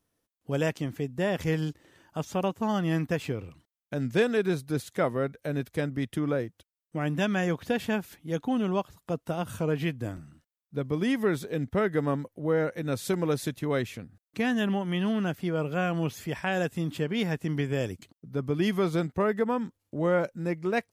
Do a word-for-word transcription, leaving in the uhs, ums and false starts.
ولكن في الداخل السرطان ينتشر. And then it is discovered and it can be too late. وعندما يكتشف يكون الوقت قد تأخر جدا. The believers in Pergamum were in a similar situation. كان المؤمنون في برغاموس في حالة شبيهة بذلك. The believers in Pergamum were neglecting